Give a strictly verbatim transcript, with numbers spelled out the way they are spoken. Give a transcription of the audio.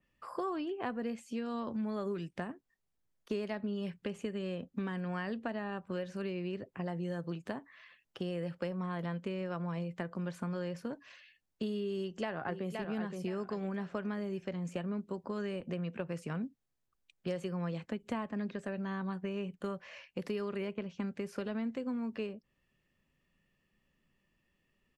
Hobby apareció modo adulta, que era mi especie de manual para poder sobrevivir a la vida adulta, que después más adelante vamos a estar conversando de eso. Y claro, al y principio claro, nació al como una forma de diferenciarme un poco de, de mi profesión. Yo así como, ya estoy chata, no quiero saber nada más de esto, estoy aburrida que la gente solamente como que